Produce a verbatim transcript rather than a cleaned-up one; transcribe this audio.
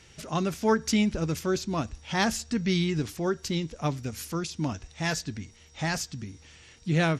on the fourteenth of the first month. Has to be the fourteenth of the first month. Has to be. Has to be. You have